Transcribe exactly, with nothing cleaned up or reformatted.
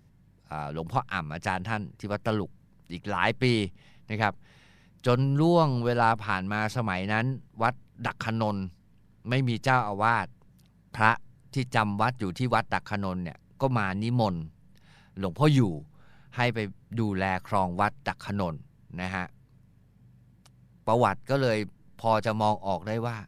หลวงพ่ออ่ำอาจารย์ท่านที่วัดตลุกอีกหลายปีนะครับจนล่วงเวลาผ่านมาสมัยนั้นวัดดักขนนไม่มีเจ้าอาวาสพระที่จำวัดอยู่ที่วัดดักขนนเนี่ยก็มานิมนต์หลวงพ่ออยู่ให้ไปดูแลครองวัดดักขนนนะฮะประวัติก็เลยพอจะมองออกได้ว่า